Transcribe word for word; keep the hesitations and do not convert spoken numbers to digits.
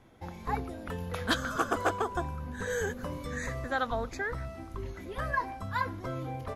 Ugly. Is that a vulture? You look ugly.